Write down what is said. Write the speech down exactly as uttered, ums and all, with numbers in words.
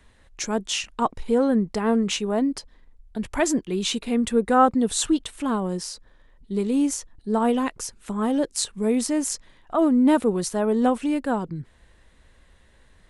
Trudge up hill and down she went, and presently she came to a garden of sweet flowers, lilies, lilacs, violets, roses. Oh, never was there a lovelier garden.